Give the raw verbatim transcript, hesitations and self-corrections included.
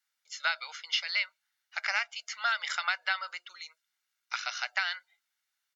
מצווה באופן שלם, הכלה תטמע מחמת דם הבתולים, אך החתן